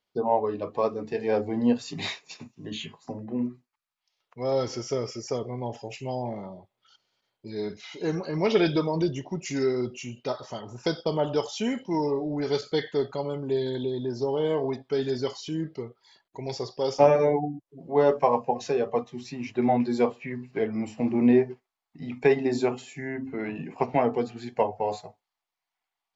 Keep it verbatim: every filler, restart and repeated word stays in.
Forcément, ouais, il n'a pas d'intérêt à venir si les, si les chiffres sont bons. Ouais, ouais, c'est ça, c'est ça. Non, non, franchement. euh, et, pff, et moi, et moi, j'allais te demander, du coup, tu, euh, tu t'as- enfin, vous faites pas mal d'heures sup ou, ou ils respectent quand même les, les, les horaires, ou ils te payent les heures sup? Comment ça se passe? Euh, ouais, par rapport à ça, il n'y a pas de souci. Je demande des heures sup, elles me sont données. Ils payent les heures sup. euh, il- franchement, il n'y a pas de souci par rapport à ça.